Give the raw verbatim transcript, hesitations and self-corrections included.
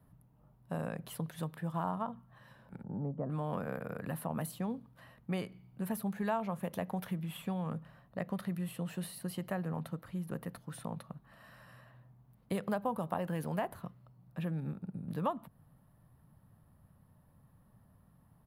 euh, qui sont de plus en plus rares, mais également euh, la formation. Mais de façon plus large, en fait, la contribution, euh, la contribution sociétale de l'entreprise doit être au centre. Et on n'a pas encore parlé de raison d'être. Je me demande